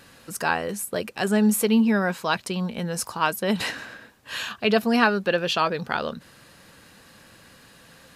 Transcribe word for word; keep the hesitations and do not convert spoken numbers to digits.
Guys, like as I'm sitting here reflecting in this closet, I definitely have a bit of a shopping problem.